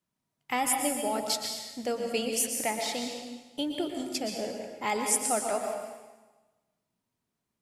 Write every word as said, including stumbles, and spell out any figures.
As they watched the waves crashing into each other, Alice thought of